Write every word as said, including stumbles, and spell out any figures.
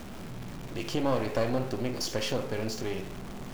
They came out of retirement to make A special appearance today.